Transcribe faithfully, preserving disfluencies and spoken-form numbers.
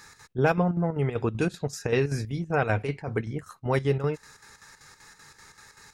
L'amendement numéro deux cent seize vise à la rétablir, moyennant une